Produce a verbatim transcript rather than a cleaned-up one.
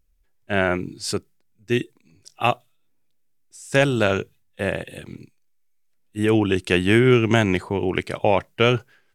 Um, så det, a, celler eh, i olika djur, människor, olika arter